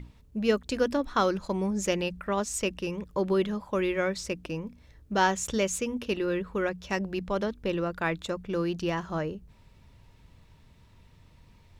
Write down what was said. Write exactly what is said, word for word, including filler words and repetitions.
ব্যক্তিগত ফাউলসমূহ যেনে cross checking, অবৈধ শৰীৰৰ চেকিং বা স্লেচিং খেলুৱৈৰ সুৰক্ষাক বিপদত পেলোৱা কাৰ্যক লৈ দিয়া হয়।